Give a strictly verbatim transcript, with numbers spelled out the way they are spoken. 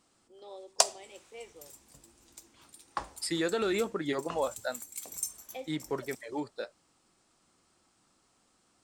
no coma en exceso. Sí, yo te lo digo porque yo como bastante. Es, y porque me gusta.